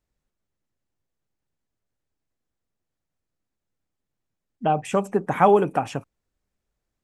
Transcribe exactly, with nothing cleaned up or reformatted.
ده شفت التحول بتاع